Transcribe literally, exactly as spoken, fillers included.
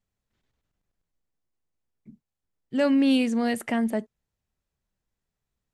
Lo mismo, descansa.